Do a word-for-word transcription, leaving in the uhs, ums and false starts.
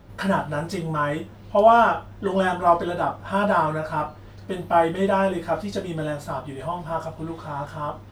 ขนาดนั้นจริงไหมเพราะว่าโรงแรมเราเป็นระดับห้าดาวนะครับเป็นไปไม่ได้เลยครับที่จะมีแมลงสาบอยู่ในห้องพักครับคุณลูกค้าครับ